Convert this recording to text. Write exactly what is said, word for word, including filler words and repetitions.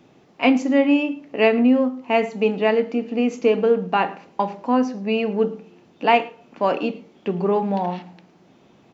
Ancillary revenue has been relatively stable, but of course we would like for it to grow more.